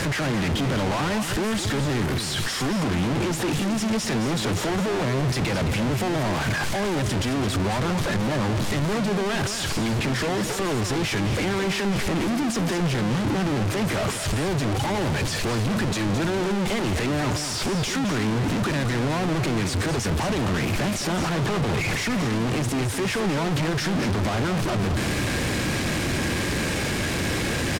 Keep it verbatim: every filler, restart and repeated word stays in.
Trying to keep it alive? There's good news. TruGreen is the easiest and most affordable way to get a beautiful lawn. All you have to do is water and mow, and we'll do the rest. Weed control, fertilization, aeration, and even some things you might not even think of. They'll do all of it, or you could do literally anything else. With TruGreen, you could have your lawn looking as good as a putting green. That's not hyperbole. TruGreen is the official lawn care treatment provider of the